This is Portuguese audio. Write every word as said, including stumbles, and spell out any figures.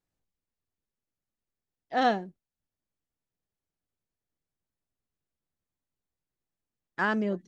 Ah, ah, meu